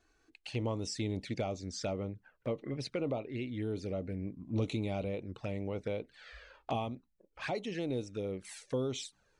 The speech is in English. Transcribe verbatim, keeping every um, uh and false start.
came on the scene in two thousand seven, but it's been about eight years that I've been looking at it and playing with it. Um, hydrogen is the first